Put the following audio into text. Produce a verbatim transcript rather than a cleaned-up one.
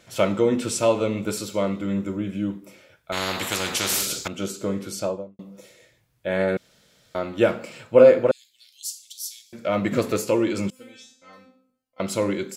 So I'm going to sell them. This is why I'm doing the review, um, because I just I'm just going to sell them. And um, yeah, what I what I also want to say, um, because the story isn't finished. Um, I'm sorry, it's